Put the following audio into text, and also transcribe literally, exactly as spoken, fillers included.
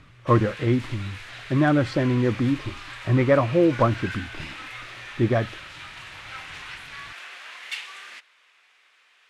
or their A team, and now they're sending their B team, and they got a whole bunch of B teams. They got